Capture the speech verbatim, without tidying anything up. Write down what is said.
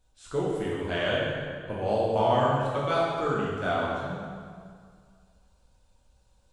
Schofield had, of all farms, about thirty thousand.